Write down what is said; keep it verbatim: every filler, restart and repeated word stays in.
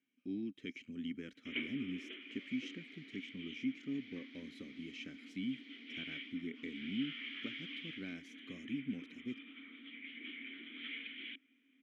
او تکنولیبرتاریانی است که پیشرفت تکنولوژیک را با آزادی شخصی، ترقی علمی و حتی رستگاری مرتبط